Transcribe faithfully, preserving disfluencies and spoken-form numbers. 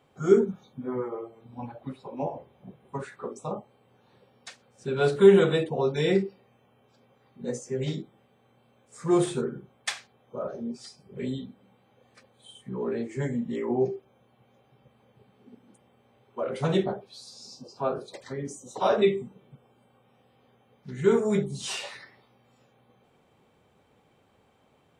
peu de mon accoutrement. Pourquoi je suis comme ça? C'est parce que je vais tourner la série Flow Seul. Voilà, une série sur les jeux vidéo. Voilà, j'en dis pas plus. Ce sera la surprise, ce sera avec vous. Je vous dis.